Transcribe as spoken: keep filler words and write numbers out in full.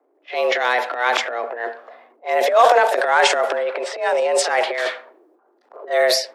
chain drive garage door opener. And if you open up the garage door opener, you can see on the inside here, there's